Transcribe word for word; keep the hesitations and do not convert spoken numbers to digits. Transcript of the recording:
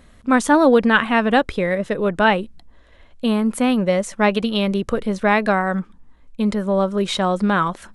Marcella would not have it up here if it would bite. And saying this, Raggedy Andy put his rag arm into the lovely shell's mouth.